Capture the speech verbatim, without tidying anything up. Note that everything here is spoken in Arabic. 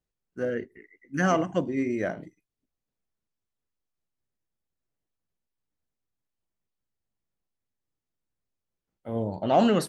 ده لها علاقة بإيه يعني؟ اه، انا عمري ما